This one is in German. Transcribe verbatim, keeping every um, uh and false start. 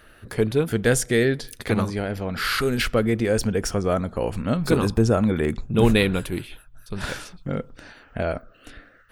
könnte. Für das Geld kann genau. man sich auch einfach ein schönes Spaghetti-Eis mit extra Sahne kaufen, ne? So genau. ist besser angelegt. No name natürlich. Sonst ja. ja.